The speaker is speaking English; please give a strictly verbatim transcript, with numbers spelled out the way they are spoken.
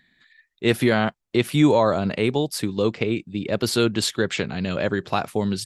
If you're if you are unable to locate the episode description, I know every platform is